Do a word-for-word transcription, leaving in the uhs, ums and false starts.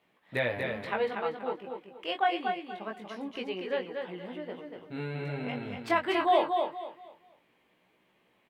네. 네. 자외선 받고 깨관리 저 같은 죽은 깨쟁이들은 관리를 해줘야 되거든요. 음. 네. 자 그리고